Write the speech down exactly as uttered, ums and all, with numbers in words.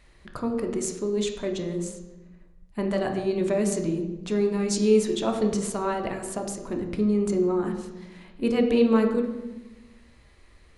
conquered this foolish prejudice, and that at the university, during those years which often decide our subsequent opinions in life, it had been my good